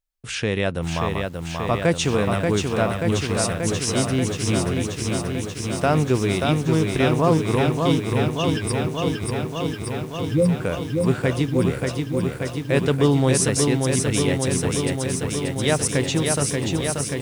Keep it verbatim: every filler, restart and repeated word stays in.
рядом мама, покачивая ногой втолкнувшийся соседей Юрий. Танговые ритмы прервал громкий Емка, выходи гулять. Это был мой сосед и приятель. Я вскочил, соскочил.